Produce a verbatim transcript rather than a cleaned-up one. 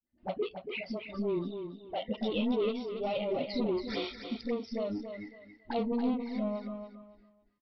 a bit technical, but okay, anyways, why I like Sudoku, because um, I believe um,